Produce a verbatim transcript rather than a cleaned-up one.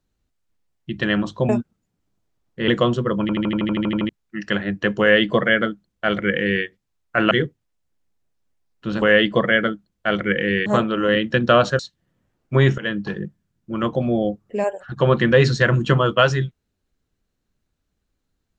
y tenemos como el con super el que la gente puede ahí correr al, al, re- eh, al lado. Entonces puede ahí correr al, al re- eh, Ajá, cuando lo he intentado hacer es muy diferente. Uno como, claro. como tiende a disociar mucho más fácil.